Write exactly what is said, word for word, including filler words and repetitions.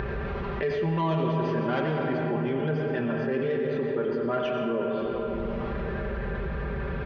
Es uno de los escenarios disponibles en la serie Super Smash Bros.